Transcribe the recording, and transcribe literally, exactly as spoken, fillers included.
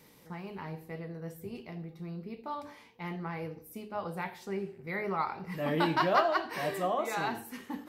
Plane, I fit into the seat and between people, and my seatbelt was actually very long. There you go. That's awesome. Yes.